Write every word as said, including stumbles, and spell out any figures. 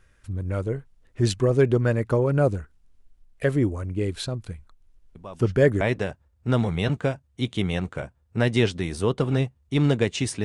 Another, his brother Domenico another. Everyone gave something. The beggar. Айда, Науменко и Кименко, Надежды Изотовны и многочисленные